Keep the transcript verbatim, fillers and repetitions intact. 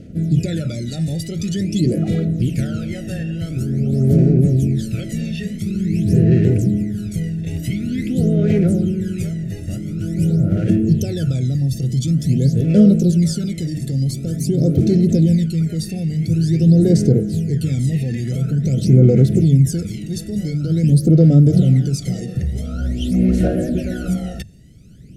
Italia bella, mostrati gentile. Italia bella, mostrati gentile. E i figli tuoi non li abbandonare. Italia bella, mostrati gentile è una trasmissione che dedica uno spazio a tutti gli italiani che in questo momento risiedono all'estero e che hanno voglia di raccontarci le loro esperienze rispondendo alle nostre domande tramite Skype.